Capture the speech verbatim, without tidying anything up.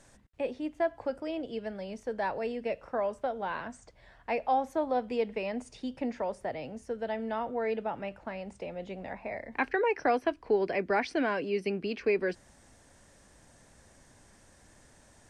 It heats up quickly and evenly, so that way you get curls that last. I also love the advanced heat control settings so that I'm not worried about my clients damaging their hair. After my curls have cooled, I brush them out using Beach Wavers.